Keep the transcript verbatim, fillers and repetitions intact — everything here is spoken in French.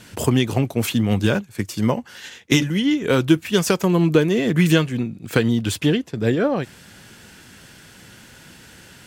Premier grand conflit mondial, effectivement. Et lui, euh, depuis un certain nombre d'années, lui vient d'une famille de spirites, d'ailleurs.